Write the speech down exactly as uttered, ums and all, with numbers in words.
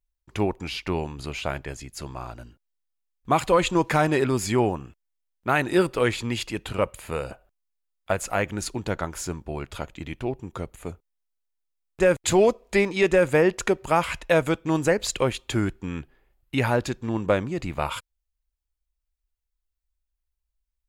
Totensturm, so scheint er sie zu mahnen. Macht euch nur keine Illusion. Nein, irrt euch nicht, ihr Tröpfe. Als eigenes Untergangssymbol tragt ihr die Totenköpfe. Der Tod, den ihr der Welt gebracht, er wird nun selbst euch töten. Ihr haltet nun bei mir die Wacht.